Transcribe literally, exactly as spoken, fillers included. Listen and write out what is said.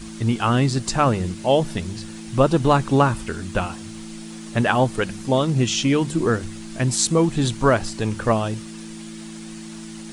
In the eyes Italian all things but a black laughter died. And Alfred flung his shield to earth, and smote his breast, and cried,